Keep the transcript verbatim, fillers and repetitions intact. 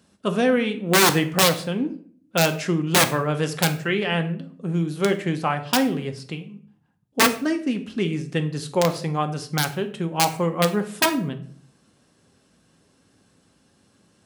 A very worthy person, a true lover of his country, and whose virtues I highly esteem, was lately pleased in discoursing on this matter to offer a refinement.